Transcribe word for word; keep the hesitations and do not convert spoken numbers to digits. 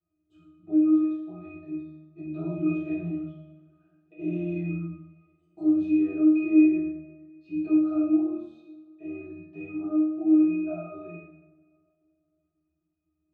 buenos exponentes en todos los géneros. Eh, Considero que si tocamos el tema por el lado de